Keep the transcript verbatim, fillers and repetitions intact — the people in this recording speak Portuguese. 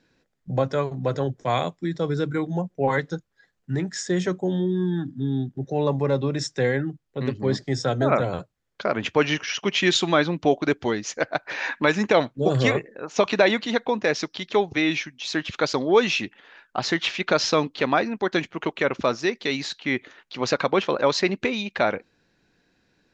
bater, bater um papo e talvez abrir alguma porta, nem que seja como um, um- um colaborador externo, para depois, Uhum. quem sabe, Ah, entrar. cara, a gente pode discutir isso mais um pouco depois. Mas então, o Aham, que, só que daí o que que acontece? O que que eu vejo de certificação hoje? A certificação que é mais importante para o que eu quero fazer, que é isso que, que você acabou de falar, é o C N P I, cara.